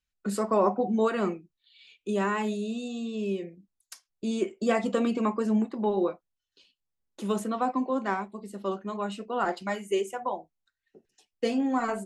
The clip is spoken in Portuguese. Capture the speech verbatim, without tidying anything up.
Eu só coloco morango. E aí... E, e aqui também tem uma coisa muito boa, que você não vai concordar, porque você falou que não gosta de chocolate, mas esse é bom. Tem umas,